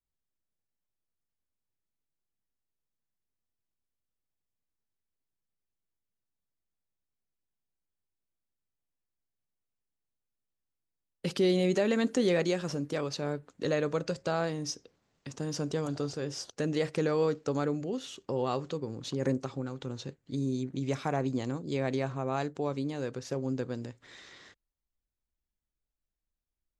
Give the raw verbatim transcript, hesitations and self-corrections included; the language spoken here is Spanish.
Es que inevitablemente llegarías a Santiago, o sea, el aeropuerto está en, S- está en Santiago, entonces tendrías que luego tomar un bus o auto, como si rentas un auto, no sé, y, y viajar a Viña, ¿no? Llegarías a Valpo, a Viña, después según depende.